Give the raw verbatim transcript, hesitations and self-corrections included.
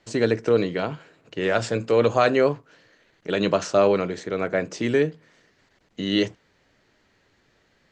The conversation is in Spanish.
música electrónica que hacen todos los años. El año pasado, bueno, lo hicieron acá en Chile y